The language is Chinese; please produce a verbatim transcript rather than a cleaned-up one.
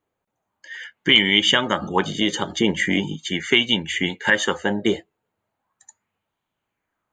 并于香港国际机场禁区以及非禁区开设分店。